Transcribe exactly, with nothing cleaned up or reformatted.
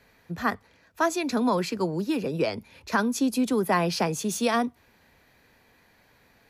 判，发现程某是个无业人员，长期居住在陕西西安。